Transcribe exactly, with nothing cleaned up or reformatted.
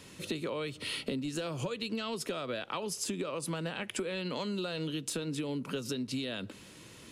Ich euch in dieser heutigen Ausgabe Auszüge aus meiner aktuellen Online-Rezension präsentieren.